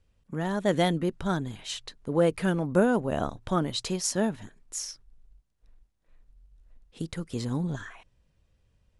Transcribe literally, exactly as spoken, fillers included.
rather than be punished the way Colonel Burwell punished his servants. He took his own life.